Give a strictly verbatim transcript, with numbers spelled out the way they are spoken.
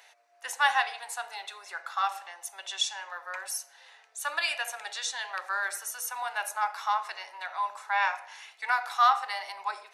This might have even something to do with your confidence. Magician in reverse. Somebody that's a magician in reverse, this is someone that's not confident in their own craft. You're not confident in what you